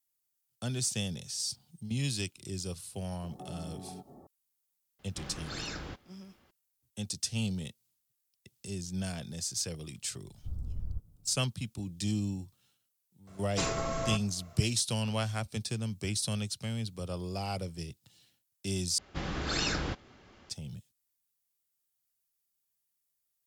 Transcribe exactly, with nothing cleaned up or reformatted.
understand this. Music is a form of entertainment. Mm-hmm. Entertainment is not necessarily true. Some people do write things based on what happened to them, based on experience, but a lot of it is entertainment.